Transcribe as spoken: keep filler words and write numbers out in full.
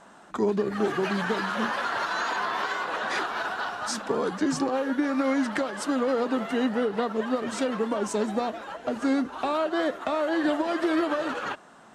God, I know what he's done. Spot just lying there, though his guts when I had a paper and I'm not showing him. I says that. I said, Arnie, Arnie, come on, gentlemen.